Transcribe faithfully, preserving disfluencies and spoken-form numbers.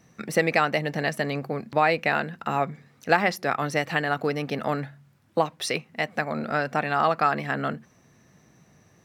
se, mikä on tehnyt hänestä niin kuin vaikean äh, lähestyä, on se, että hänellä kuitenkin on lapsi. Että kun tarina alkaa, niin hän on